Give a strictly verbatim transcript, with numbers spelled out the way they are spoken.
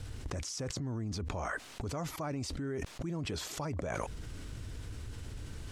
that sets Marines apart. With our fighting spirit, we don't just fight battle.